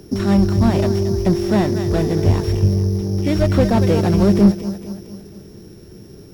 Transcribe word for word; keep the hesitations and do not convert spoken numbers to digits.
Time client and friend Brendan Daffy. Here's a quick update on where things